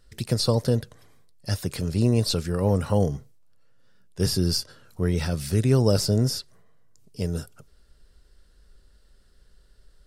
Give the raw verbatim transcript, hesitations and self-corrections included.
consultant at the convenience of your own home. This is where you have video lessons in